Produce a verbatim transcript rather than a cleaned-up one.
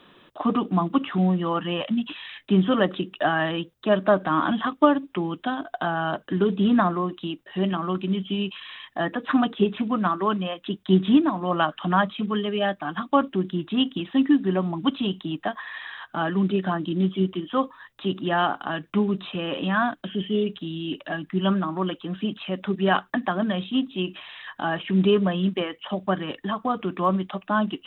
koduk mangpu chung yore ani tinsola chik kerta ta an lakpar tu ta lo di na lo ki phe na lo ki ni ji ta changma ke chibu na lo ne chi ke ji na lo la thona chibu le ya ta lakpar tu ki ji ki sakyu gilo mangpu chi ki ta lungti khang ki ni ji tinso chik ya du che ya su su ki gulam na lo la kingsi che thubya an ta na shi chi shumde mai be chokpare lakwa tu do mi thopta ki